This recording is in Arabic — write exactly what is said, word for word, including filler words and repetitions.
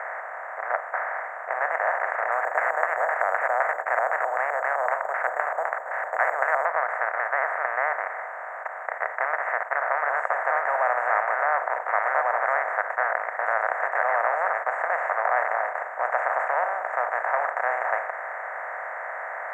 النادي الاهلي اللي هو ده كان النادي الاهلي على كان عامل كان عامل اغنيه ليها علاقه بالشياطين الحمر. ايوه ليها علاقه بس مش ده اسم النادي. كلمه الشياطين الحمر بس انت بتجاوب على مزاج معمول لها معمول لها برنامج صدقني. لا لا مش بتجاوب على مزاج بس ماشي لو عادي عادي وانت عشان خسران فبتحاول تريح حاجه.